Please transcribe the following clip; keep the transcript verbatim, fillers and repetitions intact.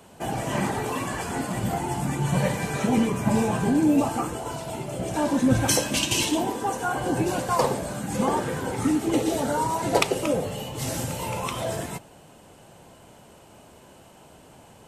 豆乳鴨はどううまかスタートしました。よんパスタートを切りました。さあ先頭には大学と